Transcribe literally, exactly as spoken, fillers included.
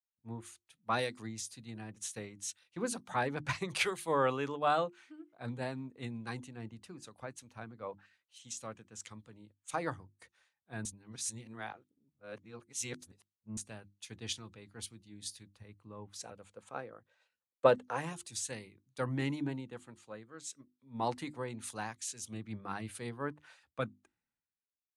moved via Greece to the United States. He was a private banker for a little while. Mm-hmm. And then in nineteen ninety-two, so quite some time ago, he started this company, Firehawk. And that traditional bakers would use to take loaves out of the fire. But I have to say, there are many, many different flavors. Multigrain flax is maybe my favorite, but